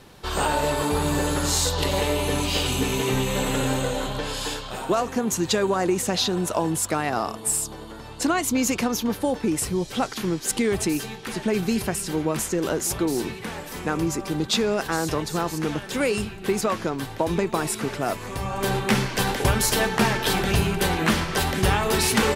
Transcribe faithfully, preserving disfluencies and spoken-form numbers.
Welcome to the Jo Whiley Sessions on Sky Arts. Tonight's music comes from a four-piece who were plucked from obscurity to play V Festival while still at school. Now musically mature and on to album number three, please welcome Bombay Bicycle Club. One step back, you leave it. Now it's